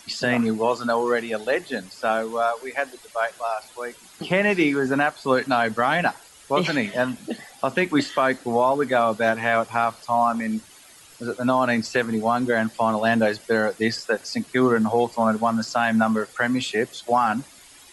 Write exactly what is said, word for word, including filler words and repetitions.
seen who wasn't already a legend. So uh, we had the debate last week. Kennedy was an absolute no-brainer, wasn't he? And I think we spoke a while ago about how at half-time in, was it the nineteen seventy-one grand final, Lando's better at this, that St Kilda and Hawthorn had won the same number of premierships, one,